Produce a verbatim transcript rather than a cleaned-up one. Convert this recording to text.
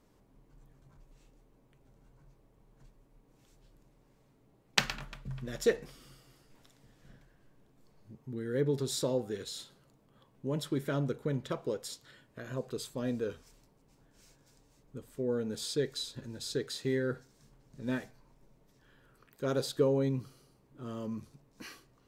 And that's it. We were able to solve this. Once we found the quintuplets, that helped us find the, the four and the six and the six here. And that got us going. Um,